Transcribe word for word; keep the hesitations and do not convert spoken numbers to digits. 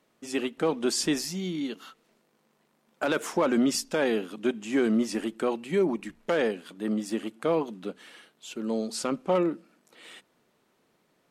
Miséricorde de saisir à la fois le mystère de Dieu miséricordieux ou du Père des miséricordes, selon saint Paul,